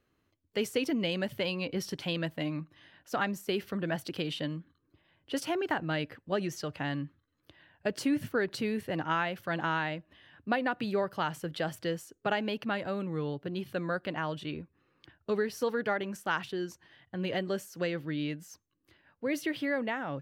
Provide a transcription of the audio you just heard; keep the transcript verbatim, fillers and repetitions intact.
They say to name a thing is to tame a thing, so I'm safe from domestication. Just hand me that mic while you still can. A tooth for a tooth, an eye for an eye. Might not be your class of justice, but I make my own rule beneath the murk and algae, over silver darting slashes and the endless sway of reeds. Where's your hero now,